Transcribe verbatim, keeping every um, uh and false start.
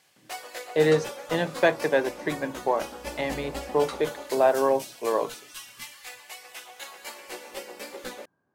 It is ineffective as a treatment for amyotrophic lateral sclerosis.